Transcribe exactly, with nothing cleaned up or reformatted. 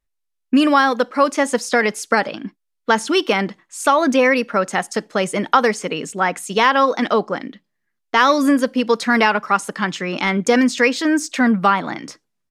Meanwhile, the protests have started spreading. Last weekend, solidarity protests took place in other cities like Seattle and Oakland. Thousands of people turned out across the country, and demonstrations turned violent.